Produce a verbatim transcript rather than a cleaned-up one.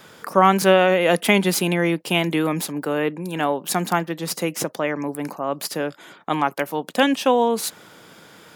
Carranza, a change of scenery can do him some good. You know, sometimes it just takes a player moving clubs to unlock their full potentials.